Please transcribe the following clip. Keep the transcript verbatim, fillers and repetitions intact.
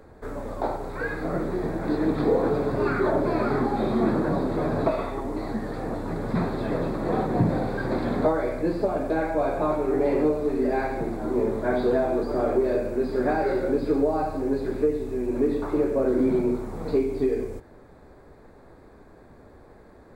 All right, this time back by popular demand, hopefully the act you know, actually happened this time. We have Mister Haddon, Mister Watson, and Mister Fitch doing the Michigan peanut butter eating tape two.